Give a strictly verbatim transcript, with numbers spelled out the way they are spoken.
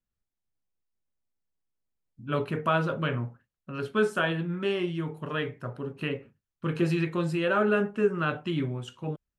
Lo que pasa, bueno, la respuesta es medio correcta, porque, porque si se considera hablantes nativos como